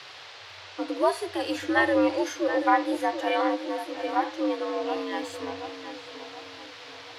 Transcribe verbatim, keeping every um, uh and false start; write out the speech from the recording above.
Odgłosy te i szmery nie uszły uwagi zaczajonych na słuchiwaczu niedomówień leśnych.